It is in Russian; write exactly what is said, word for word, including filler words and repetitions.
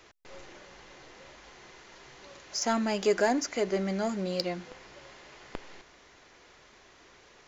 самое гигантское домино в мире